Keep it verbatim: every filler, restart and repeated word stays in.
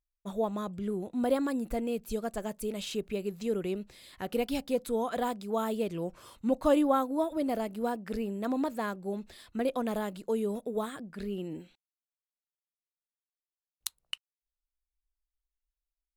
mahua ma blue maria manyitanitio gatagati na shape ya githiururi akiria kihakitwo rangi wa yellow, mukori waguo wina rangi wa green na mamathangu mari ona rangi uyu wa green.